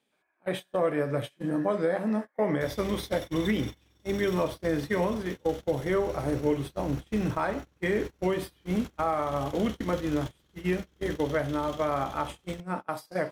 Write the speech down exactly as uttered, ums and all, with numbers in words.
A história da China moderna começa no século vinte. Em mil novecentos e onze, ocorreu a Revolução Xinhai, que pôs fim à última dinastia que governava a China há séculos.